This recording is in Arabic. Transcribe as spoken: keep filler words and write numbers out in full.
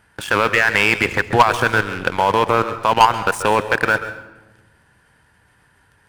الشباب يعني ايه بيحبوه عشان الموضوع ده طبعا، بس هو الفكرة